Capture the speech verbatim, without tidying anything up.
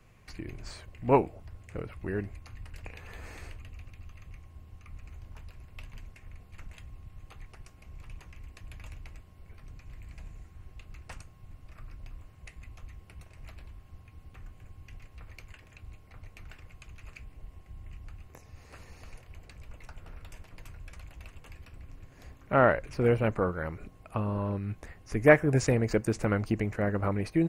Students. Whoa, that was weird. Alright, so there's my program. Um, it's exactly the same, except this time I'm keeping track of how many students